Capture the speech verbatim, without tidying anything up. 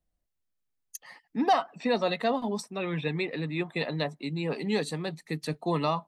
ما في نظرك ما هو السيناريو الجميل الذي يمكن أن نعت أن ي أن يُعتمد كتكون